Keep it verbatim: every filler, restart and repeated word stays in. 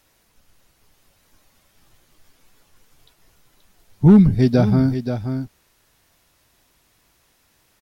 Houmm he da heñ.